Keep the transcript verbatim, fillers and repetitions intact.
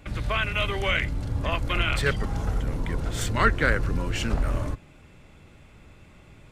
To find another way. Hoffman out. Typical. Don't give the smart guy a promotion. No.